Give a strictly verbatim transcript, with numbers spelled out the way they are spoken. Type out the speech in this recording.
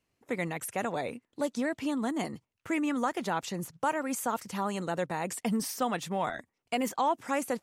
for your next getaway, like European linen, premium luggage options, buttery soft Italian leather bags, and so much more. And is all priced at